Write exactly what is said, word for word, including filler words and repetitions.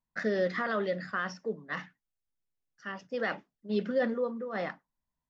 คือถ้าเราเรียนคลาสกลุ่มนะคลาสที่แบบมีเพื่อนร่วมด้วยอ่ะ